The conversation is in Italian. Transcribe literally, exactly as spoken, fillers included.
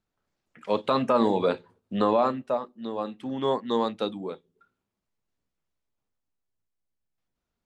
ottantanove, novanta, novantuno, novantadue.